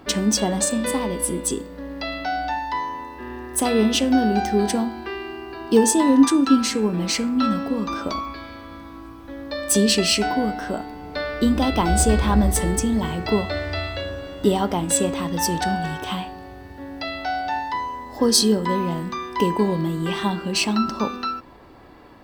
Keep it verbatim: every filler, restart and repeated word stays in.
成全了现在的自己。在人生的旅途中，有些人注定是我们生命的过客，即使是过客，应该感谢他们曾经来过，也要感谢他的最终离开。或许有的人给过我们遗憾和伤痛，